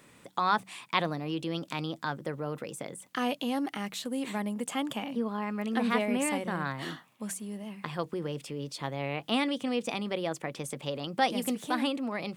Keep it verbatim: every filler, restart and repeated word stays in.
off. Adeline, are you doing any of the road races? I am actually running the ten K. You are? I'm running the I'm half very marathon. Excited. We'll see you there. I hope we wave to each other, and we can wave to anybody else participating. But yes, you can, can find more information